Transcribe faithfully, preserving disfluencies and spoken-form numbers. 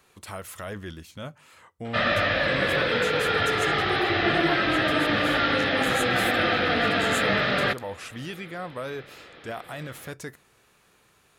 total freiwillig, ne? Und wenn wir jetzt mal entschlossen dazu sind, das ist nicht freiwillig. Das ist halt natürlich aber auch schwieriger, weil der eine fette